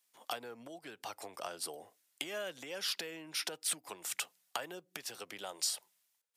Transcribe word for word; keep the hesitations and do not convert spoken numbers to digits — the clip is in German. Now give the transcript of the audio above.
Eine Mogelpackung also. Eher Leerstellen statt Zukunft. Eine bittere Bilanz.